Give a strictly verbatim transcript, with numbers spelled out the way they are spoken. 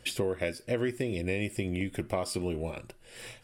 store has everything and anything you could possibly want.